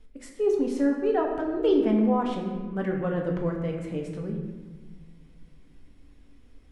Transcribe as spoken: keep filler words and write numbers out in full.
"Excuse me, sir, we don't believe in washing," muttered one of the poor things hastily.